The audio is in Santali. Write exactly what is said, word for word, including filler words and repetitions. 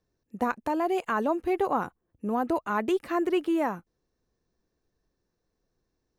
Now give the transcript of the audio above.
ᱫᱟᱜ ᱛᱟᱞᱟᱨᱮ ᱟᱞᱚᱢ ᱯᱷᱮᱰᱚᱜᱼᱟ ᱾ ᱱᱚᱶᱟ ᱫᱚ ᱟᱹᱰᱤ ᱠᱷᱟᱺᱫᱨᱤ ᱜᱮᱭᱟ !